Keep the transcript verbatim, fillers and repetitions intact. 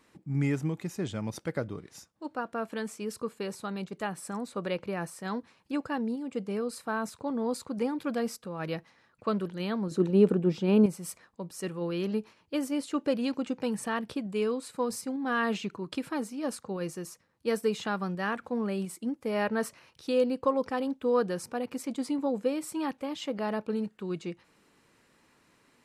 mesmo que sejamos pecadores. O Papa Francisco fez sua meditação sobre a criação e o caminho de Deus faz conosco dentro da história. Quando lemos o livro do Gênesis, observou ele, existe o perigo de pensar que Deus fosse um mágico que fazia as coisas e as deixava andar com leis internas que ele colocara em todas para que se desenvolvessem até chegar à plenitude.